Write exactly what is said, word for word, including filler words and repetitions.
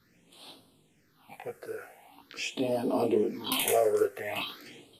Put the stand under it and lower it down.